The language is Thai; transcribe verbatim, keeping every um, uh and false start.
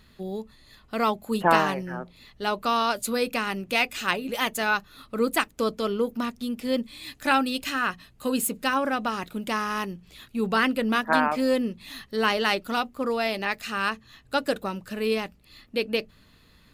เราคุยกันแล้วก็ช่วยกันแก้ไขหรืออาจจะรู้จักตัวตนลูกมากยิ่งขึ้นคราวนี้ค่ะโควิด สิบเก้า ระบาดคุณการอยู่บ้านกันมากยิ่งขึ้นหลายๆครอบครัวนะคะก็เกิดความเครียดเด็กๆ